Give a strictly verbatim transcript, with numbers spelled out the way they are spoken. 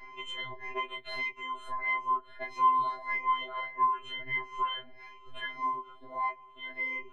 reach out and keep you forever. And so lovingly I urge you, dear friend, do what you need.